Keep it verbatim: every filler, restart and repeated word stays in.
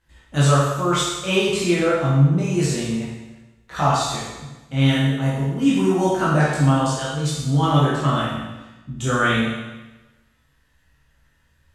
as our first A-tier amazing costume. And I believe we will come back to Miles at least one other time during